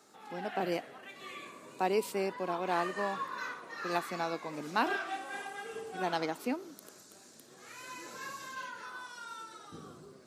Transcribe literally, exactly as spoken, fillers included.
Bueno, pare- parece por ahora algo relacionado con el mar y la navegación.